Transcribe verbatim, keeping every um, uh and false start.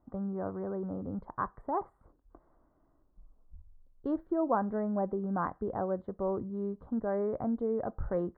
something you're really needing to access. If you're wondering whether you might be eligible, you can go and do a pre